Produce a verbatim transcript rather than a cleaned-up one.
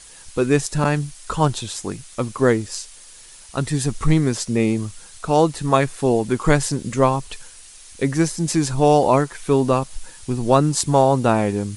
but this time consciously of grace. Unto supremest name, called to my full, the crescent dropped, existence's whole arc filled up with one small diadem,